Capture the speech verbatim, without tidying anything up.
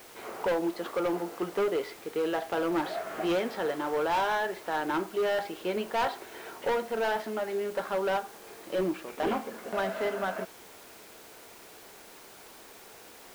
Como muchos colombocultores que tienen las palomas bien, salen a volar, están amplias, higiénicas, o encerradas en una diminuta jaula en un sótano. Una enferma